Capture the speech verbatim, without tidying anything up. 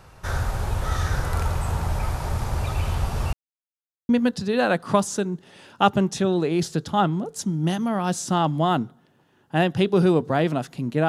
Commitment to do that across and up until the Easter time. Let's memorize Psalm one. And then people who are brave enough can get up